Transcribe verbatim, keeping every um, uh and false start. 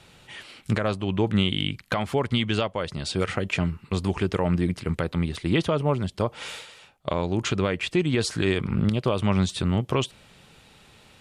гораздо удобнее и комфортнее и безопаснее совершать, чем с двухлитровым двигателем. Поэтому, если есть возможность, то лучше два и четыре. Если нет возможности, ну, просто